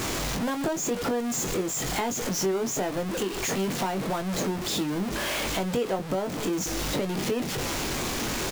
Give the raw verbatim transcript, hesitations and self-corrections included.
Number sequence is S zero seven eight three five one two Q and date of birth is twenty-fifth